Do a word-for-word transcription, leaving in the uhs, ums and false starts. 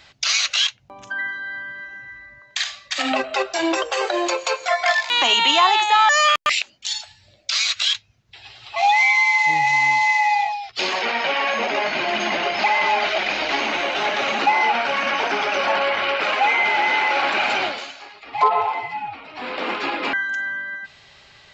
Baby Alexander.